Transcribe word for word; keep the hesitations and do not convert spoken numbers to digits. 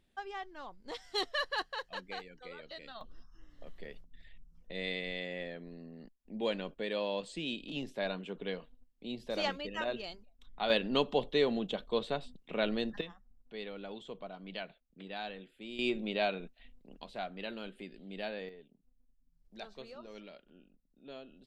Todavía no. Ok, ok, Todavía ok. no. Ok. Eh, bueno, pero sí, Instagram yo creo. Sí, Instagram a en mí general. también. A ver, no posteo muchas cosas realmente, Ajá. pero la uso para mirar. Mirar el feed, mirar, o sea, mirar no el feed, mirar el- las Los cosas, lo, reels. lo- lo-